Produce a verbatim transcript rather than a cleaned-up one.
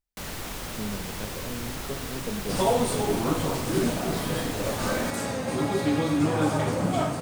Nhưng mà người ta có có những cái tình